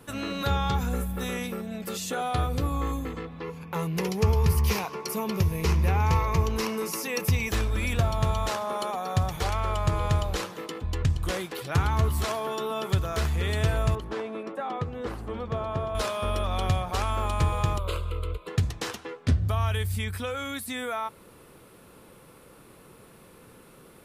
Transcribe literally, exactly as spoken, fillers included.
Nothing to show, and the walls kept tumbling down in the city that we love. Great clouds all over the hills, bringing darkness from above. But if you close your eyes,